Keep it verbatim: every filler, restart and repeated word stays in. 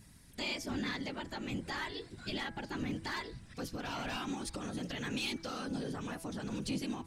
De zona departamental y la departamental, pues por ahora vamos con los entrenamientos, nos estamos esforzando muchísimo